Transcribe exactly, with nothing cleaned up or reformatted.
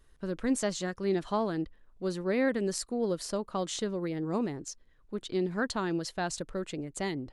But the Princess Jacqueline of Holland was reared in the school of so-called chivalry and romance, which in her time was fast approaching its end.